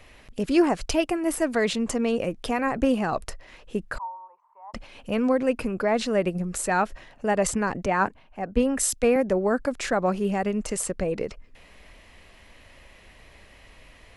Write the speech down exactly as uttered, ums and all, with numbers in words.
"If you have taken this aversion to me, it cannot be helped," he calmly said, inwardly congratulating himself, let us not doubt, at being spared the work of trouble he had anticipated.